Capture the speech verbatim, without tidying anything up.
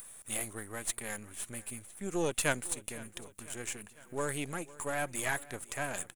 The angry Redskin was making futile attempts to get into a position where he might grab the active Ted.